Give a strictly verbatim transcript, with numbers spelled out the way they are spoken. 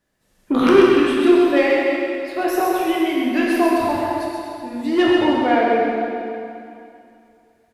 Rue du Stouffay, soixante-huit mille deux cent trente Vire-au-Val